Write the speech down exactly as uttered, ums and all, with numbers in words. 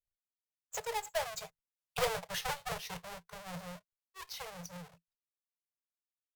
Co teraz będzie? Idziemy poszlakiem szybą powodu. Nic się nie zmieni.